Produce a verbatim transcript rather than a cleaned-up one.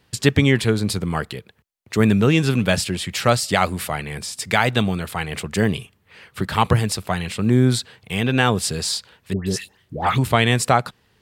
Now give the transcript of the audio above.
is dipping your toes into the market. Join the millions of investors who trust Yahoo Finance to guide them on their financial journey. For comprehensive financial news and analysis, visit yahoo finance dot com.